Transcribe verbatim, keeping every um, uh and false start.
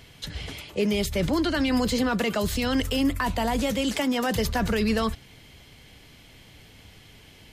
En este punto también muchísima precaución. En Atalaya del Cañabat está prohibido